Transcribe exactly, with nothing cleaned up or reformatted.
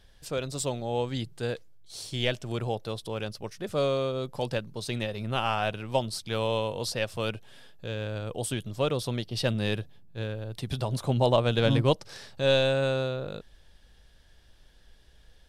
før en sesong å vite helt hvor H T H står rent sportslig, for kvaliteten på signeringene er vanskelig å, å se for uh, oss utenfor, og som ikke kjenner uh, typisk dansk håndball da veldig, veldig mm. godt. Uh,